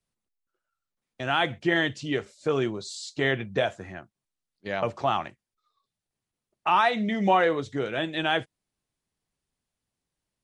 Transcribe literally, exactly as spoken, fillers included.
And I guarantee you Philly was scared to death of him, yeah. of Clowney. I knew Mario was good. And, and I've